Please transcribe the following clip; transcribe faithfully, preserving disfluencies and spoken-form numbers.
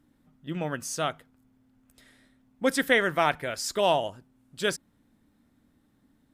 You Mormons suck. What's your favorite vodka? Skol. Just